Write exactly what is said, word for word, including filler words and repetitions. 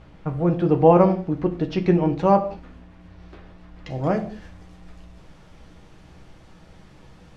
I've went to the bottom. We put the chicken on top. All right.